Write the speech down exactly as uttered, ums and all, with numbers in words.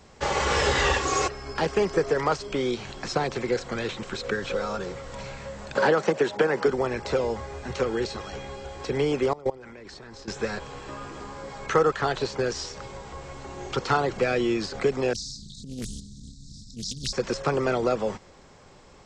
I think that there must be a scientific explanation for spirituality. I don't think there's been a good one until until recently. To me, the only one that makes sense is that proto-consciousness, platonic values, goodness, at this fundamental level